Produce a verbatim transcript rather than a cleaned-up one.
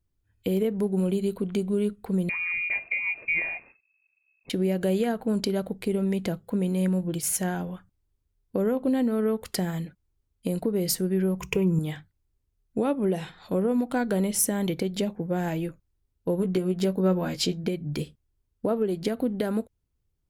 era ebbugumu liri ku diguli kkumi. Kibuyaga ye akuntira ku kilomita kkumi n'emu buli ssaawa. Olwokuna n'olwokutaano enkuba esuubirwa okutonnya. Wabula olw'omukaaga ne Ssande tejja kubaayo, obudde bujja kuba bwa kiddedde, wabula ejja kuddamu